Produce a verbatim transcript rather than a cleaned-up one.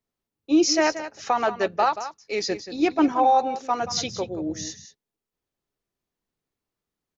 Ynset fan it debat is it iepenhâlden fan it sikehûs.